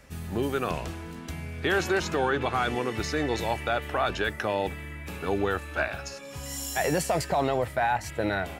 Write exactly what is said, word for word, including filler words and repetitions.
Moving on. Here's their story behind one of the singles off that project called Nowhere Fast. This song's called Nowhere Fast, and uh,